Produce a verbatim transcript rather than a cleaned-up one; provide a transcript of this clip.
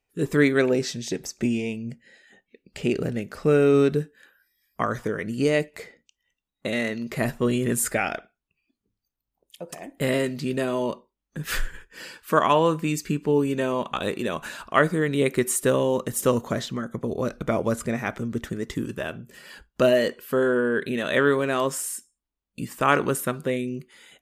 The three relationships being Caitlin and Claude, Arthur and Yick, and Kathleen and Scott. Okay. And, you know, for all of these people, you know, uh, you know, Arthur and Yick, it's still it's still a question mark about what about what's going to happen between the two of them. But for, you know, everyone else, you thought it was something,